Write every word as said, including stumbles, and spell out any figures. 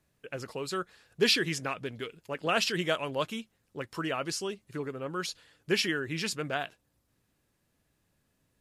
as a closer. This year, he's not been good. Like last year, he got unlucky, like pretty obviously, if you look at the numbers. This year, he's just been bad.